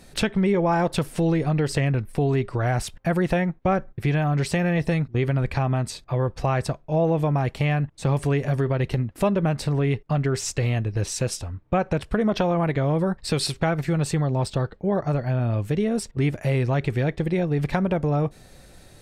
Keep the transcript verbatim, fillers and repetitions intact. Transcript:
Took me a while to fully understand and fully grasp everything, but if you didn't understand anything, leave it in the comments. I'll reply to all of them I can, so hopefully everybody can fundamentally understand this system. But that's pretty much all I want to go over, so subscribe if you want to see more Lost Ark or other M M O videos. Leave a like if you liked the video, leave a comment down below.